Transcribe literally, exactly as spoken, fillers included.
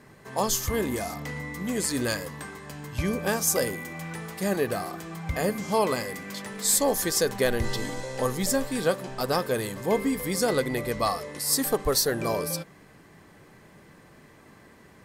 Australia, New Zealand, U S A, Canada and Holland. सौ फीसद guarantee और visa की रकम अदा करें, वो भी वीजा लगने के बाद। सिफर परसेंट लॉस।